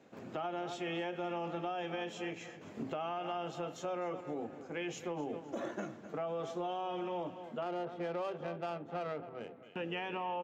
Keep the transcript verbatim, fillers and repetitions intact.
Danas je jedan od najvećih dana za crkvu Hristovu, pravoslavnu. Danas je rođendan crkve. Njeno